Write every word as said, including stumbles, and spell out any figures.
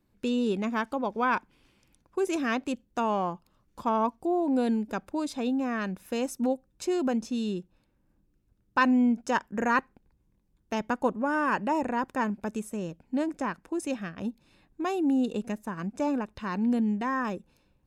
ปีนะคะก็บอกว่าผู้เสียหายติดต่อขอกู้เงินกับผู้ใช้งาน Facebook ชื่อบัญชีปัญจรัตน์แต่ปรากฏว่าได้รับการปฏิเสธเนื่องจากผู้เสียหายไม่มีเอกสารแจ้งหลักฐานเงินได้